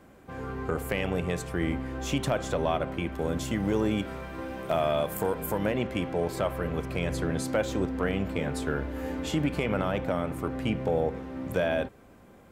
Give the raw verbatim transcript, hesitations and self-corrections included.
Her family history, she touched a lot of people, and she really, uh, for, for many people suffering with cancer, and especially with brain cancer, she became an icon for people that